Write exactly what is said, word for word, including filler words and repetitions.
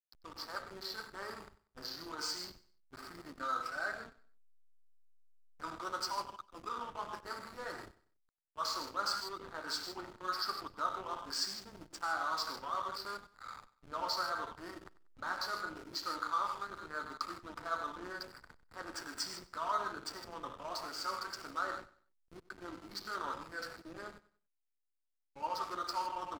championship game as U S C defeated Gonzaga. And I'm going to talk a little about the N B A. Russell Westbrook had his forty-first triple-double of the season to tie Oscar Robertson. We also have a big matchup in the Eastern Conference. We have the Cleveland Cavaliers headed to the T D Garden to take on the Boston Celtics tonight, eight p.m. Eastern on E S P N. We're also going to talk about the